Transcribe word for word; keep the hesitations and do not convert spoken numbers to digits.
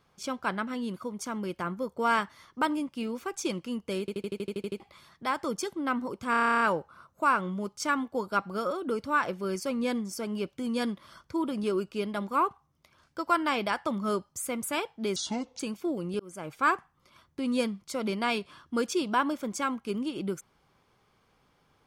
Trong cả năm hai nghìn không trăm mười tám vừa qua, Ban Nghiên cứu Phát triển Kinh tế đã tổ chức năm hội thảo, khoảng một trăm cuộc gặp gỡ đối thoại với doanh nhân, doanh nghiệp tư nhân, thu được nhiều ý kiến đóng góp. Cơ quan này đã tổng hợp, xem xét, đề xuất chính phủ nhiều giải pháp. Tuy nhiên, cho đến nay mới chỉ ba mươi phần trăm kiến nghị được